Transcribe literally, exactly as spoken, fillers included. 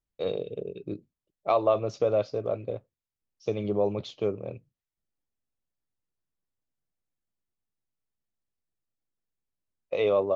Ee, Allah nasip ederse ben de senin gibi olmak istiyorum yani. Eyvallah.